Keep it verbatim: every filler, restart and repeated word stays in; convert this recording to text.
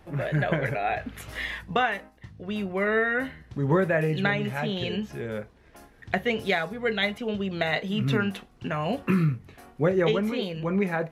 but no, we're not. But we were we were that age nineteen. When we had kids. Yeah. I think yeah, we were nineteen when we met. He mm-hmm. turned no. Wait, yeah, eighteen. when we when we had